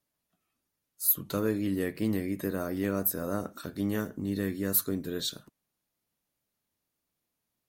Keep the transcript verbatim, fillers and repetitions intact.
Zutabegileekin egitera ailegatzea da, jakina, nire egiazko interesa.